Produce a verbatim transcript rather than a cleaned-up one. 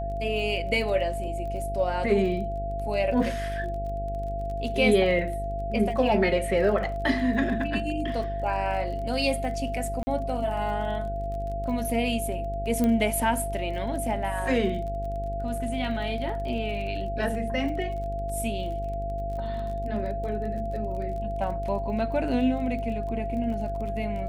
Eh, Débora, sí, sí, que es toda sí. fuerte. Uf. Y que y esta, es esta como chica, merecedora. Sí, total. No, y esta chica es como toda, ¿cómo se dice? Que es un desastre, ¿no? O sea, la... Sí. ¿Cómo es que se llama ella? El... ¿La asistente? Sí. No me acuerdo en este momento. Tampoco me acuerdo el nombre, qué locura que no nos acordemos.